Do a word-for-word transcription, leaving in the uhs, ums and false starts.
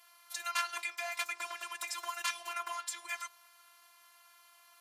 And I'm not looking back, I've been going doing things I wanna do when I want to. Every